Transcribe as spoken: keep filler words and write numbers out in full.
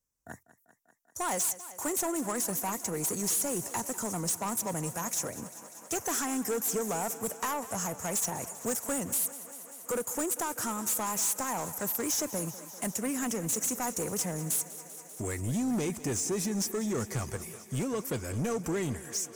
Plus, Quince only works with factories that use safe, ethical, and responsible manufacturing. Get the high-end goods you'll love without the high price tag with Quince. Go to quince.com slash style for free shipping and three hundred sixty-five day returns. When you make decisions for your company, you look for the no-brainers.